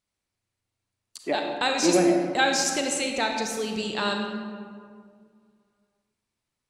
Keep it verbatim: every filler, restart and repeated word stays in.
Yeah. I was just I was just going to say, Doctor Sleevey, um,